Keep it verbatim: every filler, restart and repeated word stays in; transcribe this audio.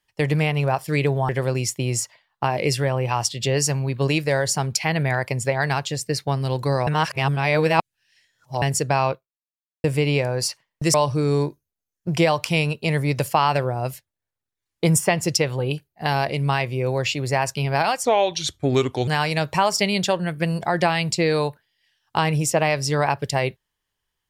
They're demanding about three to one to release these uh, Israeli hostages. And we believe there are some ten Americans there, not just this one little girl. Without comments about the videos, this girl who Gayle King interviewed the father of, insensitively, uh, in my view, where she was asking about, oh, it's all just political. Now, you know, Palestinian children have been are dying too. Uh, and he said, I have zero appetite